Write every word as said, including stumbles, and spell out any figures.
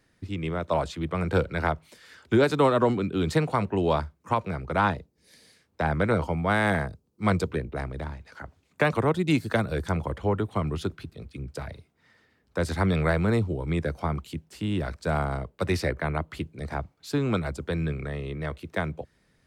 วิธีนี้มาตลอดชีวิตว่างั้นเถอะนะครับหรืออาจจะโดนอารมณ์อื่นๆเช่นความกลัวครอบงำก็ได้แต่ไม่ได้หมายความว่ามันจะเปลี่ยนแปลงไม่ได้นะครับการขอโทษที่ดีคือการเอ่ยคำขอโทษด้วยความรู้สึกผิดอย่างจริงใจแต่จะทำอย่างไรเมื่อในหัวมีแต่ความคิดที่อยากจะปฏิเสธการรับผิดนะครับซึ่งมันอาจจะเป็นหนึ่งในแนวคิดการปก